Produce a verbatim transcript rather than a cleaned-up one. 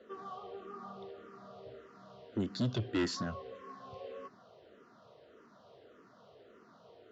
Никита песня.